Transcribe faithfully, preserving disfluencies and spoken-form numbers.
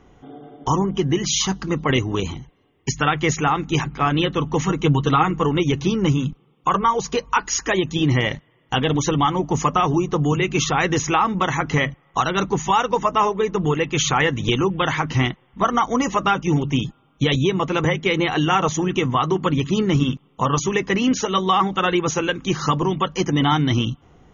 और उनके दिल शक में पड़े हुए हैं। इस तरह के इस्लाम की हक्कानियत और कुफर के बुतलान पर उन्हें यकीन नहीं और ना उसके अक्स का यकीन है। अगर मुसलमानों को फतह हुई तो बोले कि शायद इस्लाम बरहक है, और अगर कुफार को फतह हो गई तो बोले कि शायद ये लोग बरहक हैं, वरना उन्हें फतह क्यों होती। या ये मतलब है कि इन्हें अल्लाह रसूल के वादों पर यकीन नहीं और रसूल करीम सल्लल्लाहु अलैहि वसल्लम की खबरों पर इत्मीनान नहीं।